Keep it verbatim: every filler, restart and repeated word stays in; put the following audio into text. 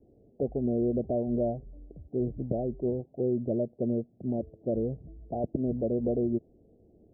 तो को मैं ये बताऊंगा कि इस भाई को कोई गलत कमेंट मत करे। आपने बड़े बड़े